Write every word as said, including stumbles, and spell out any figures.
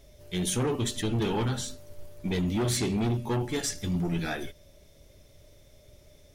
En solo cuestión de horas, vendió cien mil copias en Bulgaria.